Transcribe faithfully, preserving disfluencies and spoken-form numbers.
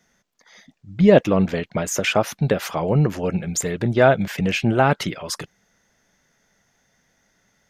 Biathlon-Weltmeisterschaften der Frauen wurden im selben Jahr im finnischen Lahti ausgetragen.